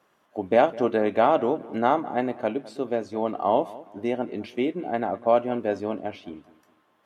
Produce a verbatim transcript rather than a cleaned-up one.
Roberto Delgado nahm eine Calypso-Version auf, während in Schweden eine Akkordeon-Version erschien.